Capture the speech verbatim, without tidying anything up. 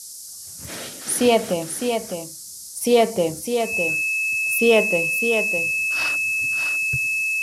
siete, siete, siete, siete, siete, siete.